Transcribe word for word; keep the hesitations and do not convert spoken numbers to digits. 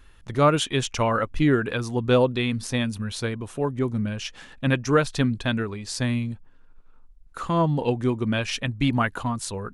The goddess Ishtar appeared as La Belle Dame Sans Mercy before Gilgamesh and addressed him tenderly, saying, "Come, O Gilgamesh, and be my consort.